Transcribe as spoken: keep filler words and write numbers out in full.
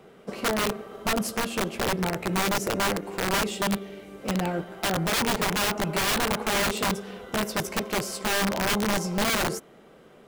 carry one special trademark, and that is that we are Croatian, and our, our ability to go out to gather Croatians, that's what's kept us strong all these years.